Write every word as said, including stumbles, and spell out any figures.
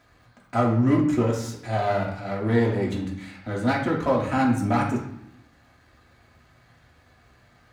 a ruthless uh, uh, rail agent. There's an actor called Hans Mattes.